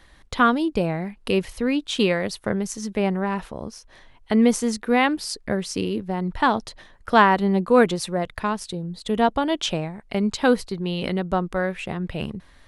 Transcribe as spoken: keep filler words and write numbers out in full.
Tommy Dare gave three cheers for Missus Van Raffles, and Missus Gramercy Van Pelt, clad in a gorgeous red costume, stood up on a chair and toasted me in a bumper of champagne.